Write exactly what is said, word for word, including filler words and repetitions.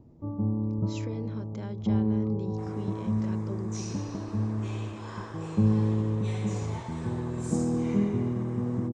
Strand Hotel Jalan Likui and Katong B.